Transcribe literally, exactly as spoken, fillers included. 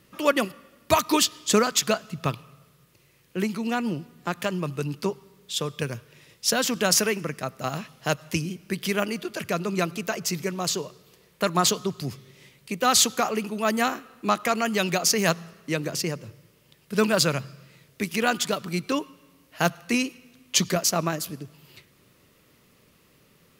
Tuhan yang bagus, saudara juga di bank. Lingkunganmu akan membentuk saudara. Saya sudah sering berkata, hati, pikiran itu tergantung yang kita izinkan masuk, termasuk tubuh. Kita suka lingkungannya, makanan yang gak sehat, yang gak sehat. Betul gak saudara? Pikiran juga begitu, hati juga sama seperti itu.